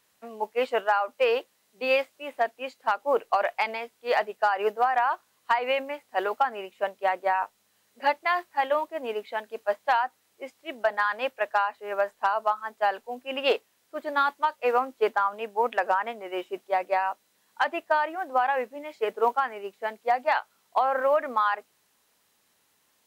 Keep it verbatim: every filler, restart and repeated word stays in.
Mukesh Rawte, DSP Satish Thakur और NH के अधिकारियों द्वारा हाईवे में स्थलों का निरीक्षण किया गया। घटना स्थलों के निरीक्षण के पश्चात स्ट्रिप बनाने, प्रकाश व्यवस्था, वाहन चालकों के लिए सूचनात्मक एवं चेतावनी बोर्ड लगाने निर्देशित किया गया। अधिकारियों द्वारा विभिन्न क्षेत्रों का निरीक्षण किया गया और रोड मार्ग